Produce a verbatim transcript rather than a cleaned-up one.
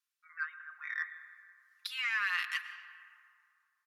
I'm not even aware. Yeah.